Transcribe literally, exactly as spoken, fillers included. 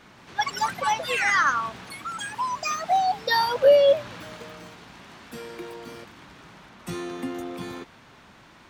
Look, look right now. No, we.